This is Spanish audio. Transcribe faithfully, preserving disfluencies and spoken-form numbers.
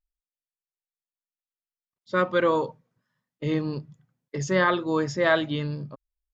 O sea, pero em, ese algo, ese alguien,